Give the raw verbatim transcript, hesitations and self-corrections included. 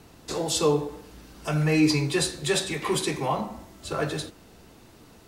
It's also amazing, just, just the acoustic one. So I just